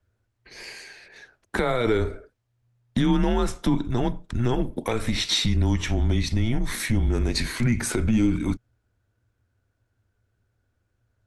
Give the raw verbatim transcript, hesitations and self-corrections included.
Cara, eu não, assisto, não, não assisti no último mês nenhum filme na Netflix, sabia? Eu, eu